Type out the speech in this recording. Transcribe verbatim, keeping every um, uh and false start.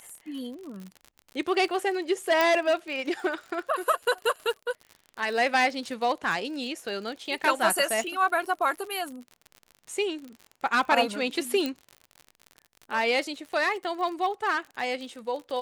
Sim. E por que que vocês não disseram, meu filho? Aí lá vai a gente voltar. E nisso, eu não tinha então, casaco, certo? Então vocês tinham aberto a porta mesmo? Sim. Aparentemente, Ai, sim. Aí a gente foi, ah, então vamos voltar. Aí a gente voltou